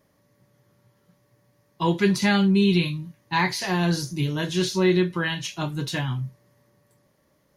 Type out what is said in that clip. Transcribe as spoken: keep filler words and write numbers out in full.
Open Town Meeting acts as the legislative branch of the town.